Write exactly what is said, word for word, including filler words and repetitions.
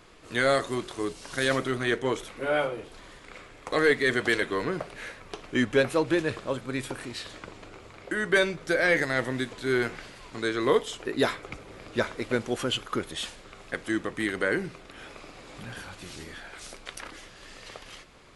Ja, goed, goed. Ga jij maar terug naar je post. Ja, weet. Mag ik even binnenkomen? U bent wel binnen, als ik me niet vergis. U bent de eigenaar van, dit, uh, van deze loods? Uh, ja. Ja, ik ben professor Curtis. Hebt u uw papieren bij u? Daar gaat hij weer.